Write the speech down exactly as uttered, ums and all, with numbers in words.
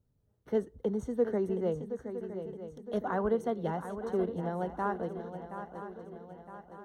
Because, and this is the crazy thing, if I would have said yes to an email like that, like,